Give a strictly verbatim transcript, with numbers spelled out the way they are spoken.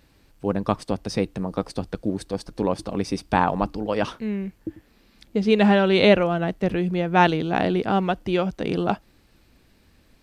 vuoden kaksituhattaseitsemän kaksituhattakuusitoista tulosta oli siis pääomatuloja. Mm. Ja siinähän oli eroa näiden ryhmien välillä, eli ammattijohtajilla